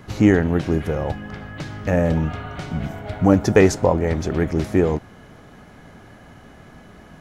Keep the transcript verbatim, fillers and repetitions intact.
here in Wrigleyville and went to baseball games at Wrigley Field.